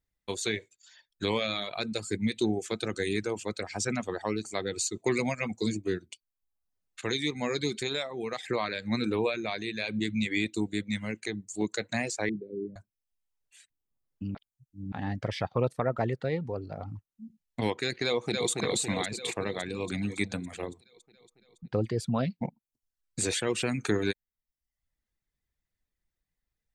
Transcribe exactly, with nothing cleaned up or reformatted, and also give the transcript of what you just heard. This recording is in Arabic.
توصية، اللي هو أدى خدمته فترة جيدة وفترة حسنة فبيحاول يطلع بيها، بس كل مرة ما كانوش بيرضوا. فريديو المرة دي وطلع وراح له على العنوان اللي هو قال عليه، لا بيبني بيته وبيبني مركب، وكانت نهاية سعيدة أوي يعني. م- يعني ترشحه لي اتفرج عليه طيب ولا؟ هو كده كده واخد أوسكار أصلا، عايز تتفرج عليه، هو جميل جدا ما شاء الله. انت قلت اسمه ايه؟ ذا شاوشانك